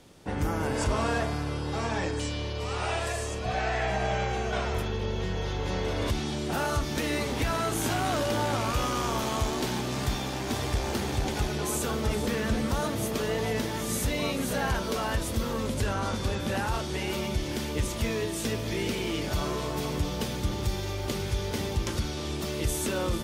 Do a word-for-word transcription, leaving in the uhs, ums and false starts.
zwei, eins. I've been gone so long. It's only been months, but it seems that life's moved on without me. It's good to be home. It's so